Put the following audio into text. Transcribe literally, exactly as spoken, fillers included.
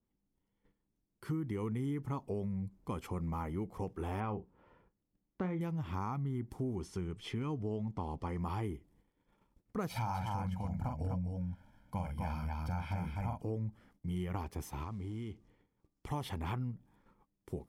คือเดี๋ยวนี้พระองค์ก็ชนมายุครบแล้วแต่ยังหามีผู้สืบเชื้อวงต่อไปไหมประชาชนพระองค์ก็อยากจะให้พระองค์มีราชสามีเพราะฉะนั้นพวก